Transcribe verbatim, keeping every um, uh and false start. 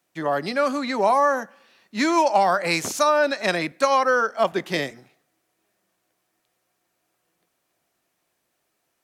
you are. And you know who you are? You are a son and a daughter of the King.